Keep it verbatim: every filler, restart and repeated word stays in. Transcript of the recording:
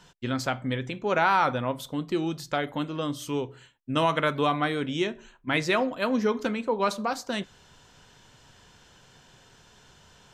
de lançar a primeira temporada, novos conteúdos e tal, e quando lançou não agradou a maioria, mas é um, é um jogo também que eu gosto bastante.